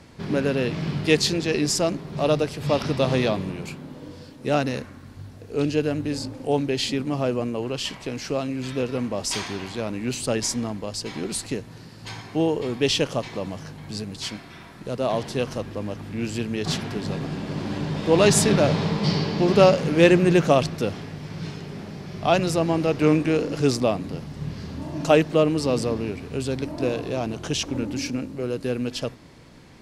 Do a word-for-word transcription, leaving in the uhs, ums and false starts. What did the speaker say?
Geçince insan aradaki farkı daha iyi anlıyor. Yani önceden biz on beş yirmi hayvanla uğraşırken şu an yüzlerden bahsediyoruz. Yani yüz sayısından bahsediyoruz ki bu beşe katlamak bizim için ya da altıya katlamak yüz yirmiye çıktığı zaman. Dolayısıyla burada verimlilik arttı. Aynı zamanda döngü hızlandı. Kayıplarımız azalıyor. Özellikle yani kış günü düşünün böyle derme çat